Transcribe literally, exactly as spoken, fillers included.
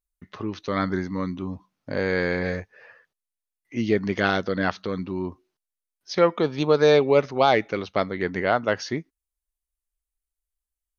proof τον αντρισμό του ε, ή γενικά τον εαυτόν του σε οποιοδήποτε worldwide τέλος πάντων γενικά, εντάξει.